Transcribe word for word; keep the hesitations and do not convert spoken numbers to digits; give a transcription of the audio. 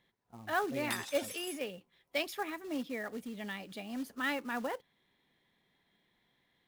um, Oh later yeah, this it's week. easy. Thanks for having me here with you tonight, James. My my web